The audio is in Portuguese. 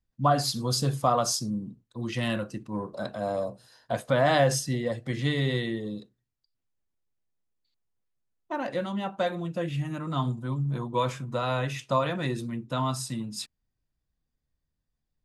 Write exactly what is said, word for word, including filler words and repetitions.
Mas se você fala assim, o gênero tipo é, é, F P S, R P G. Cara, eu não me apego muito a gênero, não, viu? Eu gosto da história mesmo. Então, assim,